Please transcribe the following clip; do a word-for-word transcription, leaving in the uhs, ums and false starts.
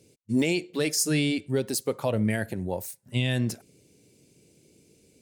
Nate Blakeslee wrote this book called American Wolf. And